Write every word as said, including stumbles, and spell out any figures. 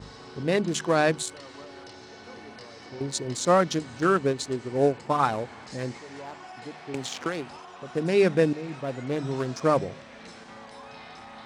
The man describes and Sergeant Jervis is an old file and pretty apt to get things straight, but they may have been made by the men who were in trouble.